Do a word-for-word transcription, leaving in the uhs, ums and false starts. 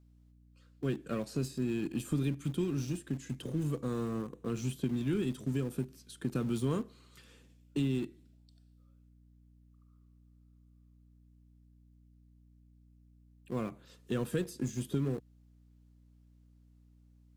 Oui, alors ça c'est. Il faudrait plutôt juste que tu trouves un, un juste milieu et trouver en fait ce que tu as besoin. Et. Voilà. Et en fait, justement.